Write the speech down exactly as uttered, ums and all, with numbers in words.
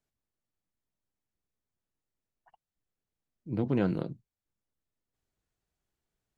どこにあんの？